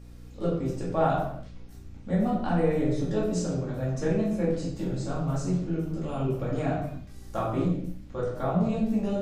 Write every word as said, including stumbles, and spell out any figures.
lebih cepat. Memang area yang sudah bisa menggunakan jaringan lima G di U S A masih belum terlalu banyak, tapi buat kamu yang tinggal